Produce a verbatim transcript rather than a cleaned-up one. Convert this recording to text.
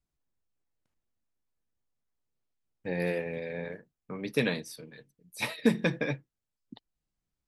えー、見てないんですよね。全然